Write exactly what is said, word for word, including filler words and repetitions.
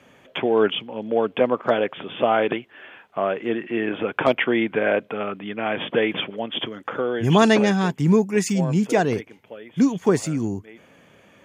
towards a more democratic society. Uh, it is a country that uh, the United States wants to encourage. မြန်မာနိုင်ငံဟာဒီမိုကရေစီနည်းကျတဲ့လူအဖွဲ့အစည်းကို